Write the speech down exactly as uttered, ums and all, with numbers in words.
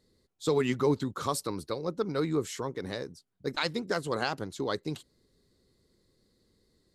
So when you go through customs, don't let them know you have shrunken heads. Like, I think that's what happened too. I think